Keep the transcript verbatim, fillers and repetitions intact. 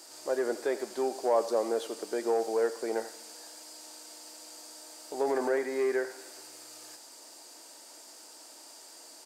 Might even think of dual quads on this with the big oval air cleaner. Aluminum radiator.